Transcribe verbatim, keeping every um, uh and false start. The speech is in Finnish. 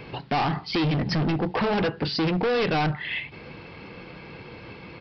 siihen, että se on niin kuin kohdattu siihen koiraan.